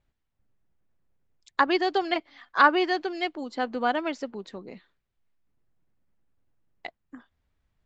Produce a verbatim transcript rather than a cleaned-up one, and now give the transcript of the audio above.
अभी तो तुमने अभी तो तुमने पूछा, अब दोबारा मेरे से पूछोगे।